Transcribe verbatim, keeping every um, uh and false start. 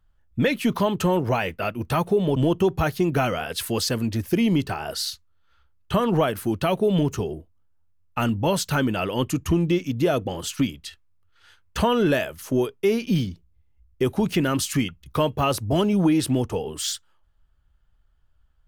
Make you come turn right at Utako Motor Parking Garage for seventy-three meters. Turn right for Utako Motor and bus terminal onto Tunde Idiagbon Street. Turn left for A E Ekukinam Street, come past Bonnie Ways Motors.